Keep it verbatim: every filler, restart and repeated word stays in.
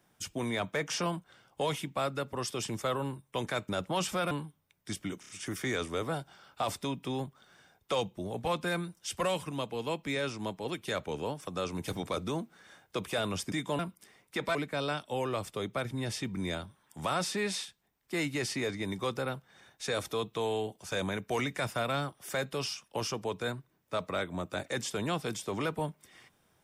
Σπούνει απ' έξω, όχι πάντα προς το συμφέρον των κάτι την ατμόσφαιρα, της πλειοψηφίας βέβαια, αυτού του τόπου. Οπότε σπρώχνουμε από εδώ, πιέζουμε από εδώ και από εδώ, φαντάζομαι και από παντού, το πιάνο στη εικόνα και πάει πολύ καλά όλο αυτό. Υπάρχει μια σύμπνοια βάσης και ηγεσίας γενικότερα σε αυτό το θέμα. Είναι πολύ καθαρά φέτος όσο ποτέ τα πράγματα. Έτσι το νιώθω, έτσι το βλέπω.